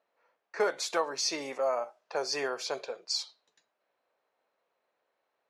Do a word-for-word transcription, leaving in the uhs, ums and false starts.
could still receive a ta'zir sentence.